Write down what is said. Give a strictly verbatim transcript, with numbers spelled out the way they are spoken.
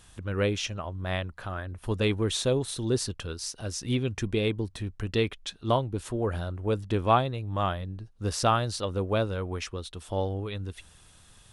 admiration of mankind, for they were so solicitous as even to be able to predict long beforehand with divining mind the signs of the weather which was to follow in the future.